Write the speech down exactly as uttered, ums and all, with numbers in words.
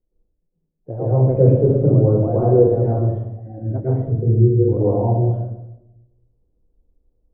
The healthcare system was widely established, and infectious diseases were almost